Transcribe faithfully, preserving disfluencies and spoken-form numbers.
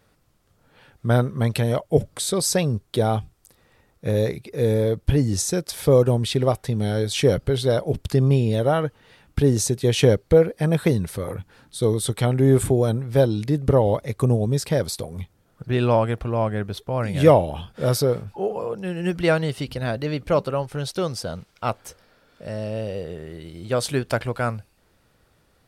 Men, men kan jag också sänka eh, eh, priset för de kilowattimmar jag köper, så jag optimerar priset jag köper energin för, så, så kan du ju få en väldigt bra ekonomisk hävstång. Det blir lager på lager besparingar. Ja, alltså... Och nu, nu blir jag nyfiken här. Det vi pratade om för en stund sedan, att eh, jag slutar klockan